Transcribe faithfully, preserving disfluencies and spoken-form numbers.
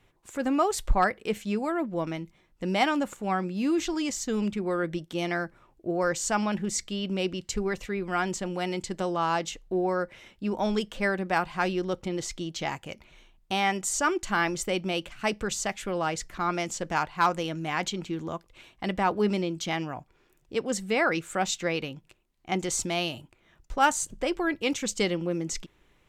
For the most part, if you were a woman, the men on the form usually assumed you were a beginner or someone who skied maybe two or three runs and went into the lodge, or you only cared about how you looked in a ski jacket. And sometimes they'd make hypersexualized comments about how they imagined you looked and about women in general. It was very frustrating and dismaying. Plus, they weren't interested in women skiing.